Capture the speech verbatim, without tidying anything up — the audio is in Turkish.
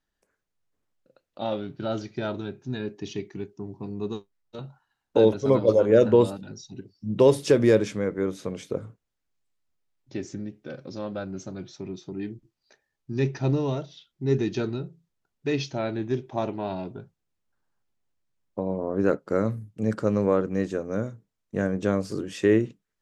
Abi birazcık yardım ettin. Evet, teşekkür ettim bu konuda da. Ben de Olsun o sana o kadar zaman bir ya. tane Dost daha ben sorayım. dostça bir yarışma yapıyoruz sonuçta. Kesinlikle. O zaman ben de sana bir soru sorayım. Ne kanı var ne de canı. Beş tanedir parmağı abi. Aa, bir dakika. Ne kanı var ne canı. Yani cansız bir şey.